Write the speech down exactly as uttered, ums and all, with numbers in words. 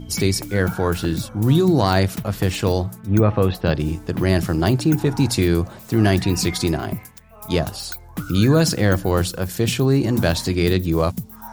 States Air Force's real-life official U F O study that ran from nineteen fifty-two through nineteen sixty-nine. Yes, the U S Air Force officially investigated U F Os